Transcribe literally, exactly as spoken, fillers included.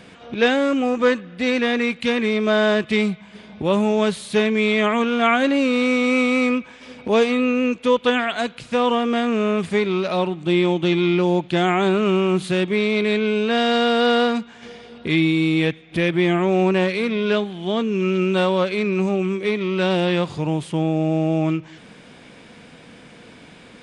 لا مبدل لكلماته وهو السميع العليم وإن تطع أكثر من في الأرض يضلوك عن سبيل الله إن يتبعون إلا الظن وإن هم إلا يخرصون